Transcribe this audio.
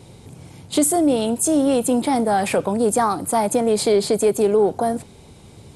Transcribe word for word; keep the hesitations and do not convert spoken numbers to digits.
十四名技艺精湛的手工艺匠在健力士世界纪录官